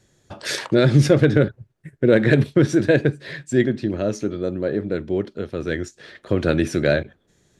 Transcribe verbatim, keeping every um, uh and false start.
Ne? So, wenn du, wenn du dann kein professionelles Segelteam hast, wenn du dann mal eben dein Boot äh, versenkst, kommt da nicht so geil.